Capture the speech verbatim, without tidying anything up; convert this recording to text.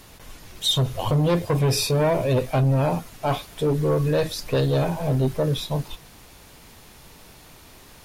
Son premier professeur est Anna Artobolevskaïa à l'École centrale.